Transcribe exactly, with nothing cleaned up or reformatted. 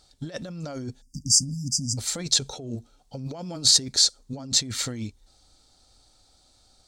let them know that the celebrities are free to call on one one six, one two three.